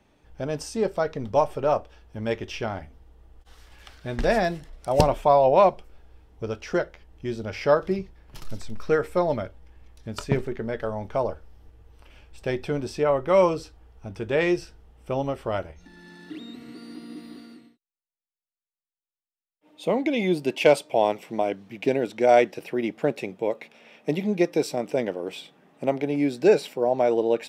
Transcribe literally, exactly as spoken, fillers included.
and then see if I can buff it up and make it shine. And then I want to follow up with a trick using a Sharpie and some clear filament and see if we can make our own color. Stay tuned to see how it goes on today's Filament Friday. So I'm going to use the chess pawn from my Beginner's Guide to three D Printing book, and you can get this on Thingiverse. And I'm going to use this for all my little experiments.